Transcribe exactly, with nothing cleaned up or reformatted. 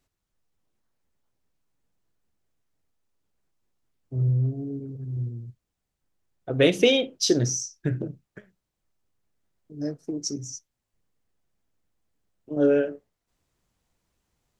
Hum, é bem fitness. Bem fitness. É.